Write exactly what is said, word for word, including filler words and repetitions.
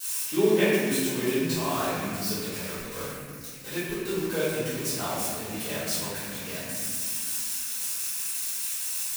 You get used to it in time, said the caterpillar, and it put the hookah into its mouth and began smoking again.